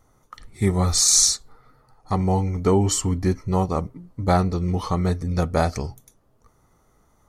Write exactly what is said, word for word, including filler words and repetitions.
He was among those who did not abandon Muhammad in the battle.